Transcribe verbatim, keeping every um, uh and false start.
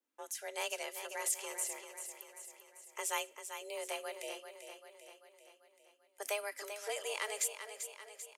Results were negative for breast cancer, as I, as I knew they would be. But they were completely unexpected.